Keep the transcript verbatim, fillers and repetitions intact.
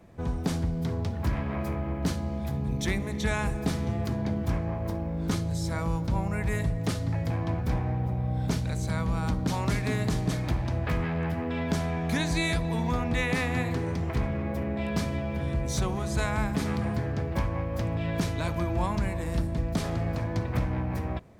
Take me dry, that's how I wanted it, that's how I wanted it, 'cause you were wounded, and so was I, like we wanted it.